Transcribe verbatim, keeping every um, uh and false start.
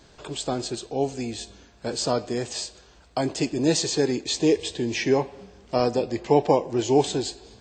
circumstances of these uh, sad deaths and take the necessary steps to ensure uh, that the proper resources